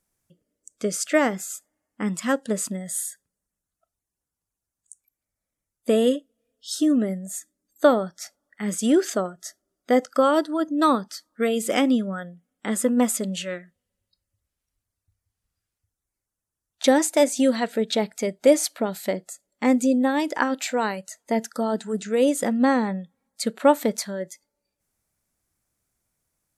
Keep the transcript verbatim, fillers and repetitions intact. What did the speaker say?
distress, and helplessness. They, humans, thought, as you thought, that God would not raise anyone as a messenger. Just as you have rejected this prophet and denied outright that God would raise a man to prophethood,